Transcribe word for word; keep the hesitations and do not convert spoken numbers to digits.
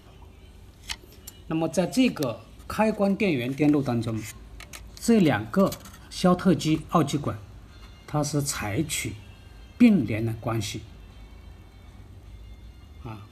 那么在这个开关电源电路当中，这两个肖特基二极管它是采取并联的关系啊，